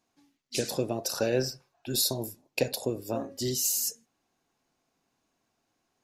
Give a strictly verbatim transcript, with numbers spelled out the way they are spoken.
quatre-vingt-treize, deux cent quatre-vingt-dix.